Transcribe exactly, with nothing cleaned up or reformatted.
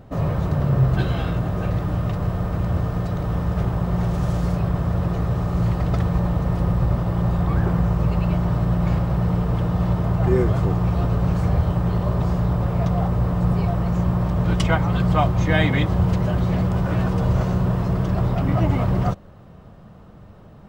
Beautiful. The track at the top shaving.